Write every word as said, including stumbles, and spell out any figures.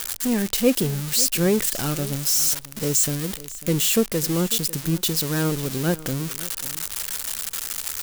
They are taking our strength out of us, they said, and shook as much as the beaches around would let them.